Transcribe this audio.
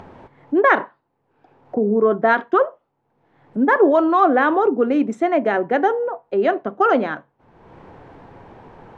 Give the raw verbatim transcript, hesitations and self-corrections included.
Ndar ko wuro dartol. Ndar wonno laamorgo leydi Sénégal gadanno e yonta colonial.